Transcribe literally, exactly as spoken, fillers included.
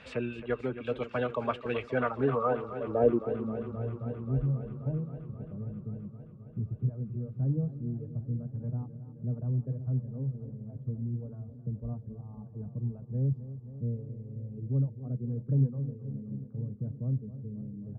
Es el, yo creo, el piloto español con más proyección ahora mismo, ¿no? En la élite. Ni siquiera veintidós años y está haciendo una carrera, la verdad, muy interesante, ¿no? Eh, ha hecho muy buenas temporadas en la, en la Fórmula tres. Eh, y bueno, ahora tiene el premio, ¿no? De, como decías tú antes, de, de